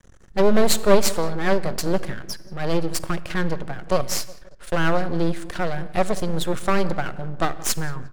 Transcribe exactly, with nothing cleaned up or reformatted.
They were most graceful and elegant to look at. My lady was quite candid about this. Flower, leaf, colour, everything was refined about them but smell.